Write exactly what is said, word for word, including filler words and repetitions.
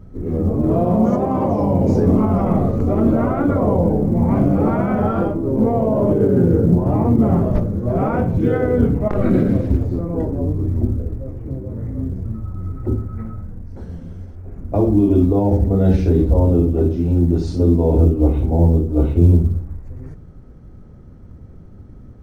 أعوذ بالله من الشيطان الرجيم بسم الله الرحمن الرحيم